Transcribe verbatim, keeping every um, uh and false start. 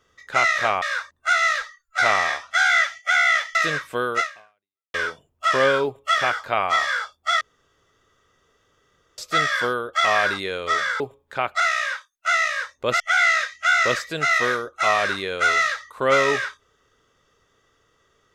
Ka ka ka. For audio. Crow ka ka. Bustin' for audio. Cock. Bust. Bustin' for audio. Crow.